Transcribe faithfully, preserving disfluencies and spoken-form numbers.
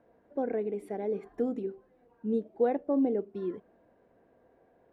por regresar al estudio, mi cuerpo me lo pide.